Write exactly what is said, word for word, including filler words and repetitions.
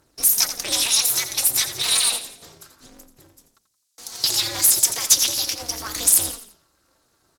Il y a un site en particulier que nous devons adresser.